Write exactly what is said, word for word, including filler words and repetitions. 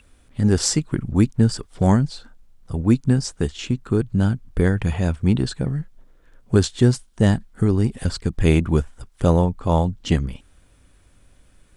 And the secret weakness of Florence, the weakness that she could not bear to have me discover, was just that early escapade with the fellow called Jimmy.